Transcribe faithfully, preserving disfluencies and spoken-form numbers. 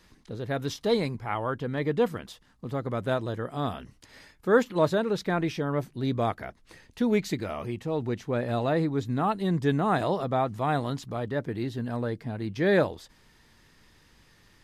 Does it have the staying power to make a difference? We'll talk about that later on. First, Los Angeles County Sheriff Lee Baca. Two weeks ago, he told Which Way L A he was not in denial about violence by deputies in L A County jails.